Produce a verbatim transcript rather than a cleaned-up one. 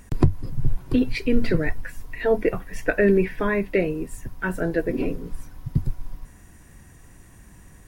Each interrex held the office for only five days, as under the kings.